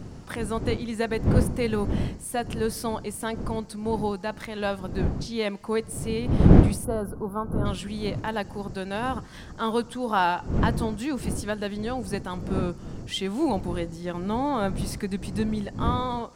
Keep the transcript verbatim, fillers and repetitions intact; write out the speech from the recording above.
présentait Elisabeth Costello, sept leçons et cinq contes moraux d'après l'œuvre de J M Coetzee du seize au vingt et un juillet à la Cour d'honneur. Un retour à, attendu au Festival d'Avignon où vous êtes un peu chez vous, on pourrait dire, non ? Puisque depuis deux mille un,